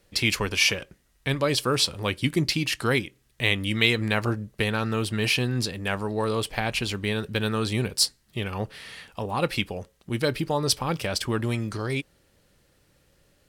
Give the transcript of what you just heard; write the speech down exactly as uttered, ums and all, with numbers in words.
teach worth a shit, and vice versa. Like, you can teach great, and you may have never been on those missions and never wore those patches or been, been in those units. You know, a lot of people, we've had people on this podcast who are doing great